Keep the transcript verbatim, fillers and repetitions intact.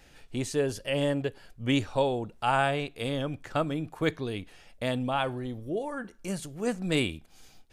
He says, and behold, I am coming quickly, and my reward is with me.